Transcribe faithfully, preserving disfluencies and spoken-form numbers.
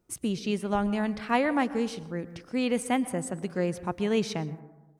species along their entire migration route to create a census of the gray's population.